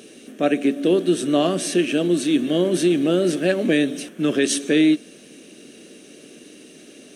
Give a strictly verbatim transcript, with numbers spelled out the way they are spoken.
para que todos nós sejamos irmãos e irmãs realmente, no respeito,